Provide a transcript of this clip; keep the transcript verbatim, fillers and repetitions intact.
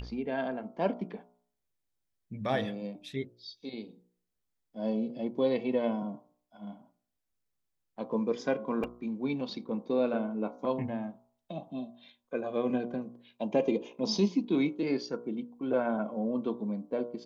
es ir a, a la Antártica. Vaya, Eh, sí. sí, ahí, ahí puedes ir a, a- a conversar con los pingüinos y con toda la, la fauna, con la fauna tan- antártica. No sé si tuviste esa película o un documental que